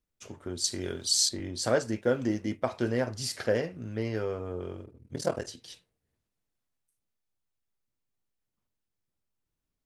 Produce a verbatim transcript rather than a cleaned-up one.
Je trouve que c'est, euh, c'est, ça reste des, quand même des, des partenaires discrets, mais, euh, mais sympathiques.